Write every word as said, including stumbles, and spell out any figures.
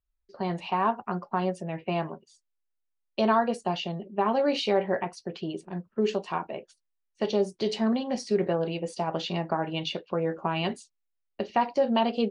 plans have on clients and their families. In our discussion, Valerie shared her expertise on crucial topics, such as determining the suitability of establishing a guardianship for your clients, effective Medicaid